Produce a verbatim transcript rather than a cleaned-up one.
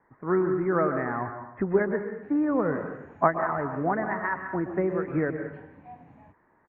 through zero now to where the Steelers are now a one and a half point favorite here.